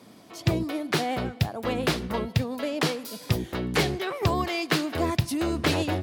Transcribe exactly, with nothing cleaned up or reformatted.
Take me there right away. Won't you, baby? Tenderoni, you've got to be